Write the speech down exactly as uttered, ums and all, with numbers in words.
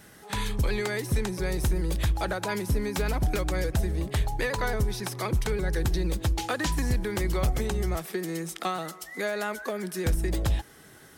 Only way you see me is when you see me. Other time you see me is when I pull up on your T V. Make all your wishes come true like a genie. All the things you do me got me in my feelings. Uh, girl, I'm coming to your city.